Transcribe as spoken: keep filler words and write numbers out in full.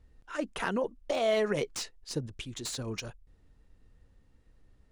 "I cannot bear it," said the pewter soldier.